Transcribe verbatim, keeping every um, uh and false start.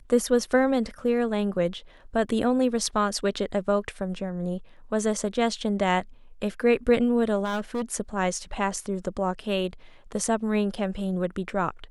This was firm and clear language, but the only response which it evoked from Germany was a suggestion that, if Great Britain would allow food supplies to pass through the blockade, the submarine campaign would be dropped.